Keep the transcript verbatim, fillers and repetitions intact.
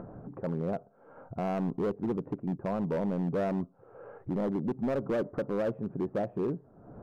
coming out. Um, yeah, it's a bit of a ticking time bomb, and um, you know, with not a great preparation for this Ashes,